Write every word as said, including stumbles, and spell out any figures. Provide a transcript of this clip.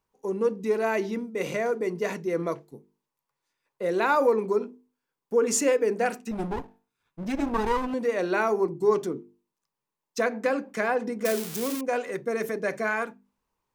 o noddira yimɓe heewɓe jahde e makko. E laawol ngol poliseɓe dartini mo jiɗi mo rewnude e laawol gotol. Caggal kaldigal jungal e préfet Dakar